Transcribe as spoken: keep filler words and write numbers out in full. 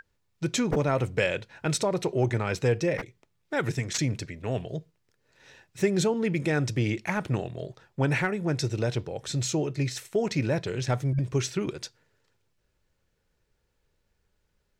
The two got out of bed and started to organize their day. Everything seemed to be normal. Things only began to be abnormal when Harry went to the letterbox and saw at least forty letters having been pushed through it.